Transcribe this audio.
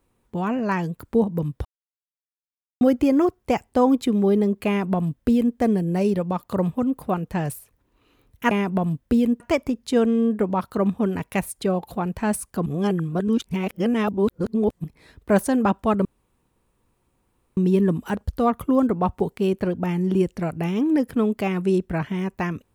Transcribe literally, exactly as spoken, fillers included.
ពាល់ឡើងខ្ពស់បំផុតមួយទៀតនោះតាក់ទងជាមួយនឹងការបំពេញទិន្នន័យរបស់ក្រុមហ៊ុន Qantas ការបំពេញតេតិជនរបស់ក្រុមហ៊ុនអាកាសចរ Qantas កំងិនមនុស្សហែកណាបុងប្រសិនបើព័ត៌មានលម្អិតផ្ទាល់ខ្លួនរបស់ពួកគេត្រូវបានលាតត្រដាងនៅក្នុងការវាយប្រហារតាម